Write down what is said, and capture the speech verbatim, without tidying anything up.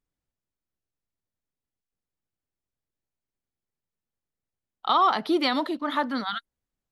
اه اكيد، يعني ممكن يكون حد من قرايبي.